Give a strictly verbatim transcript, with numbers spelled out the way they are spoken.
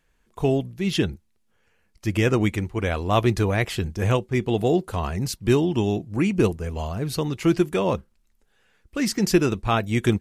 called Vision. Together we can put our love into action to help people of all kinds build or rebuild their lives on the truth of God. Please consider the part you can